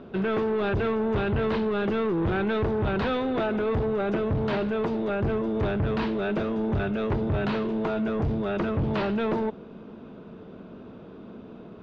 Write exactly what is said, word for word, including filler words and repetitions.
I know, I know, I know, I know, I know, I know, I know, I know, I know, I know, I know, I know, I know, I know, I know, I know, I know.